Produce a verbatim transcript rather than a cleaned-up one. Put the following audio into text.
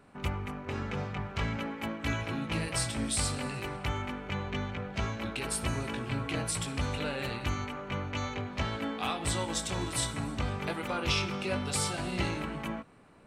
Who gets to say? Who gets the work and who gets to play? I was always told at school everybody should get the same.